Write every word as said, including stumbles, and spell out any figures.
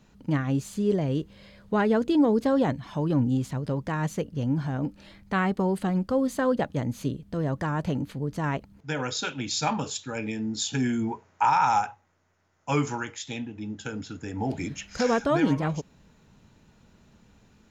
艾斯里話有啲澳洲人好容易受到加息影響，大部分高收入人士都有家庭負債。There are certainly some Australians who are overextended in terms of their mortgage. 佢話當然有